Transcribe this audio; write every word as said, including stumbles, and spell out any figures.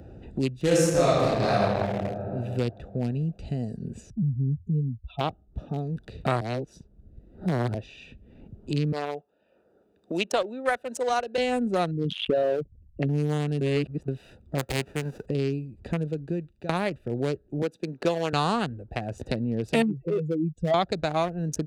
We just talked about the twenty tens mm-hmm. in pop punk, house, hush, emo. We talk, we reference a lot of bands on this show, and we wanted to give our patrons a kind of a good guide for what, what's been going on the past ten years. And things that we talk about, and it's a